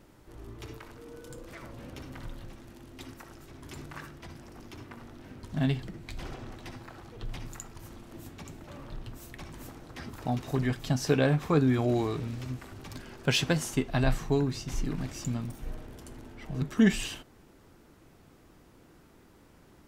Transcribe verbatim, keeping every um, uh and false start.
Allez. Je peux en produire qu'un seul à la fois de héros. Euh... Enfin, je sais pas si c'est à la fois ou si c'est au maximum. J'en veux plus.